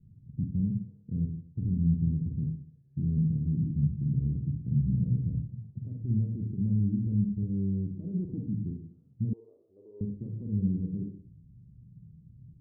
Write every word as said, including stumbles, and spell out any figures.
Takiej na tej sygnału weekend starego chłopicu. No bo tak, no bo z Platformy Obywatelskiej